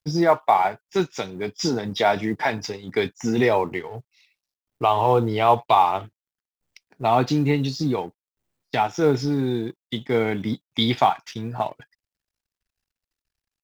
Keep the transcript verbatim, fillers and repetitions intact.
就是要把这整个智能家居看成一个资料流，然后你要把，然后今天就是有假设是一个理理发厅好了，